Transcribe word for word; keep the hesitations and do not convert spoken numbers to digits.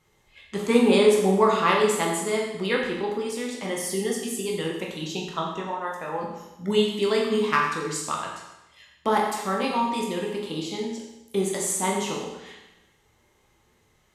The thing is, when we're highly sensitive, we are people pleasers, and as soon as we see a notification come through on our phone, we feel like we have to respond. But turning off these notifications is essential